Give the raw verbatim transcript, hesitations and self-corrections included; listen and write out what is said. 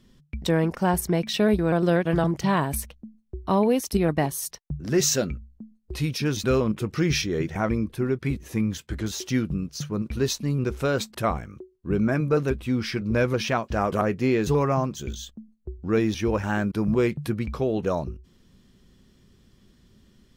During class, make sure you are alert and on task. Always do your best. Listen. Teachers don't appreciate having to repeat things because students weren't listening the first time. Remember that you should never shout out ideas or answers. Raise your hand and wait to be called on.